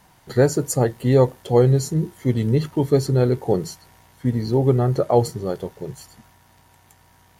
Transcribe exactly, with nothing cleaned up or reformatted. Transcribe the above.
Interesse zeigt Georg Theunissen für die nicht-professionelle Kunst, für die sogenannte Außenseiterkunst.